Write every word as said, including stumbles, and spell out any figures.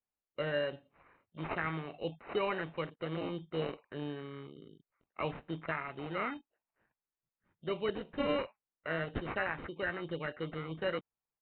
eh, diciamo, opzione fortemente ehm, auspicabile. Dopodiché eh, ci sarà sicuramente qualche genitore